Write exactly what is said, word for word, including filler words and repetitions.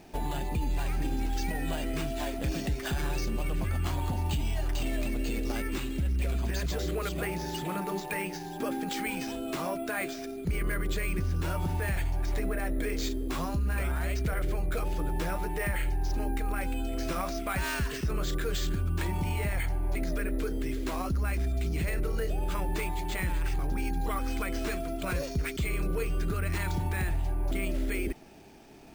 Like me, like me, smoke like me. Every day high, some motherfucker, I'ma gon' kill, kill. I'm a kid like me. I just wanna blaze, it's one of those days. Buffing trees, all types. Me and Mary Jane, it's a love affair. I stay with that bitch all night. Styrofoam cup full of Belvedere. Smoking like exhaust spice. There's so much kush up in the air. Niggas better put their fog lights. Can you handle it? I don't think you can. My weed rocks like simple plans. And I can't wait to go to Amsterdam. Game faded.